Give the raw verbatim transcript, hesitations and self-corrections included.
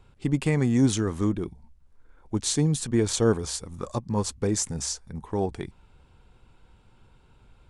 He became a user of voodoo, which seems to be a service of the utmost baseness and cruelty.